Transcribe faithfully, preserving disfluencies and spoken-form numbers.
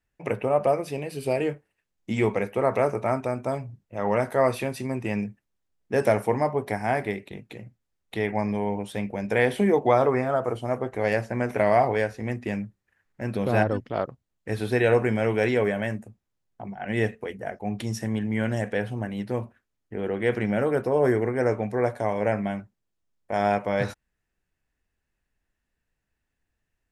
presto la plata si es necesario. Y yo presto la plata, tan, tan, tan. Y hago la excavación, ¿sí me entiendes? De tal forma, pues, que, ajá, que, que, que, que cuando se encuentre eso, yo cuadro bien a la persona, pues, que vaya a hacerme el trabajo, y así me entiende. Entonces, ajá, Claro, claro. eso sería lo primero que haría, obviamente. A mano, y después ya con quince mil millones de pesos, manito, yo creo que primero que todo, yo creo que le compro la excavadora al man, para ver